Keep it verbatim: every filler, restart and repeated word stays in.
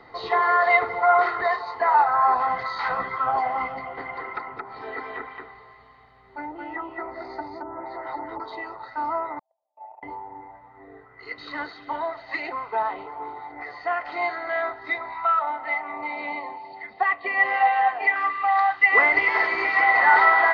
shining from the stars above. When you hold you close, it just won't feel right. 'Cause I can love you more than this. If I can love you more than when this.